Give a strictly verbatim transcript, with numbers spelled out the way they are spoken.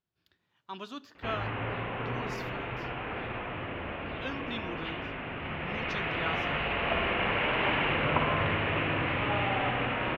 Am văzut că Duhul Sfânt, în primul rând, nu centrează